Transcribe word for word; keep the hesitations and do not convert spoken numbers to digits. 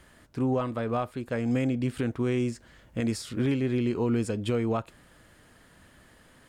through One Vibe Africa in many different ways, and it's really, really always a joy working.